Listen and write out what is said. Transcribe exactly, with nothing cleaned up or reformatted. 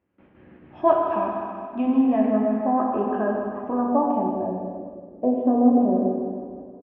HortPark, Unilever's four acres Singapore campus, is cemetery.